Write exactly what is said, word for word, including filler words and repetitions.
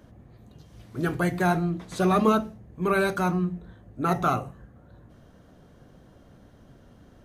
menyampaikan selamat merayakan Natal.